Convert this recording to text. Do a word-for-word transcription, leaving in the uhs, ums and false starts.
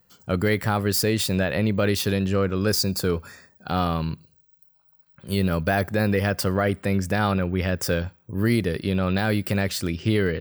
a great conversation that anybody should enjoy to listen to. Um, you know, back then they had to write things down and we had to read it. You know, now you can actually hear it.